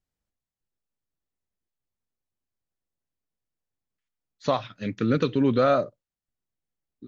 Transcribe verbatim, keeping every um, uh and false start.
صح، انت اللي انت بتقوله ده